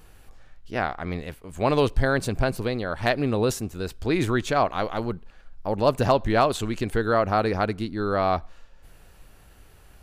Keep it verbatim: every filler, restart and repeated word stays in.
yeah, I mean, if, if one of those parents in Pennsylvania are happening to listen to this, please reach out. I, I would I would love to help you out so we can figure out how to how to get your uh,